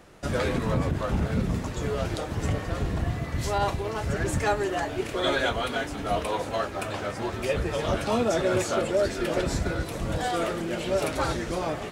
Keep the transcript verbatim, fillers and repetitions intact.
Well, we'll have to discover that before. I have my maximum out Bella Park. I think that's what it is. I told her I got extra bucks.